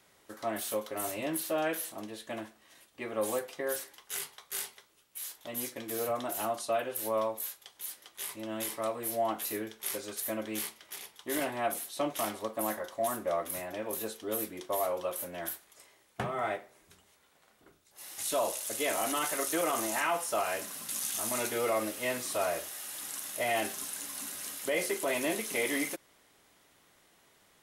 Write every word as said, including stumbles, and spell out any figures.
We're kind of soaking on the inside. I'm just going to give it a lick here. And you can do it on the outside as well. You know, you probably want to, because it's going to be, you're going to have sometimes looking like a corn dog, man. It'll just really be piled up in there. Alright. So, again, I'm not going to do it on the outside. I'm going to do it on the inside. And basically an indicator, you can